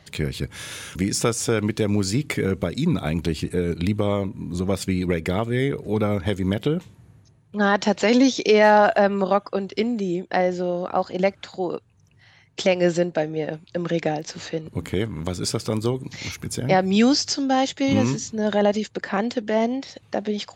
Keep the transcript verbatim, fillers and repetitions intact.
Kirche. Wie ist das mit der Musik bei Ihnen eigentlich? Lieber sowas wie Ray Garvey oder Heavy Metal? Na, tatsächlich eher ähm, Rock und Indie, also auch Elektroklänge sind bei mir im Regal zu finden. Okay, was ist das dann so speziell? Ja, Muse zum Beispiel, mhm. das ist eine relativ bekannte Band, da bin ich